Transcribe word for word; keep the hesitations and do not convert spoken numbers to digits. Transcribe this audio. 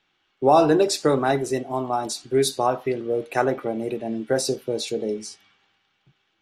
While Linux Pro Magazine Online's Bruce Byfield wrote Calligra needed an impressive first release.